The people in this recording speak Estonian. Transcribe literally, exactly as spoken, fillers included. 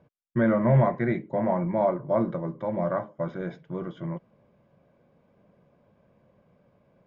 Meil on oma kirik omal maal valdavalt oma rahva seest võrsunud.